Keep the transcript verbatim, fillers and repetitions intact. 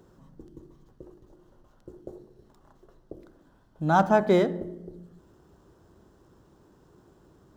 না থাকে